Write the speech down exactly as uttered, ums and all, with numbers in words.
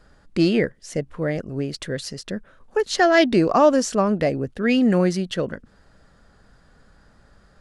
"Dear," said poor Aunt Louise to her sister, "what shall I do all this long day with three noisy children?"